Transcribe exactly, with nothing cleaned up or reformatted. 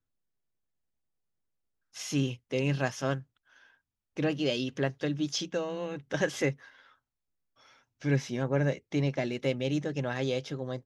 Sí, tenéis razón. Creo que de ahí plantó el bichito, entonces. Pero sí me acuerdo, tiene caleta de mérito que nos haya hecho como